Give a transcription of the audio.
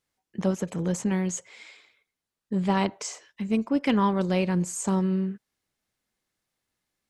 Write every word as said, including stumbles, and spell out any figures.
those of the listeners, that I think we can all relate on some